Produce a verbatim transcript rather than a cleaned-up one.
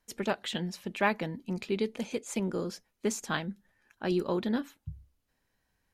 His productions for Dragon included the hit singles This Time, Are You Old Enough?